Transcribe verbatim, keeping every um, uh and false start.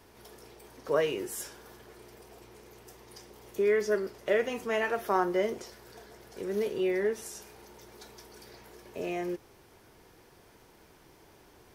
glaze. Ears are, everything's made out of fondant, even the ears. And